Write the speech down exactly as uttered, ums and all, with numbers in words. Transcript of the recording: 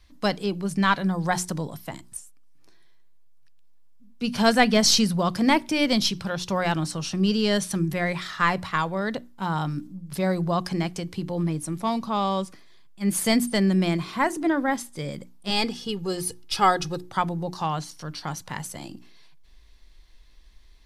but it was not an arrestable offense. Because I guess she's well-connected and she put her story out on social media, some very high-powered, um, very well-connected people made some phone calls. And since then, the man has been arrested and he was charged with probable cause for trespassing.